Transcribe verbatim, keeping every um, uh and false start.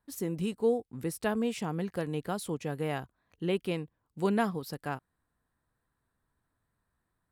سندھی کو وسٹا میں شامل کرنے کا سوچا گیا لیکن وہ نہ ہو سکا۔